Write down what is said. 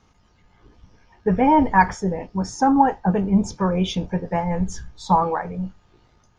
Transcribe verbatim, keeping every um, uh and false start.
The van accident was somewhat of an inspiration for the band's songwriting.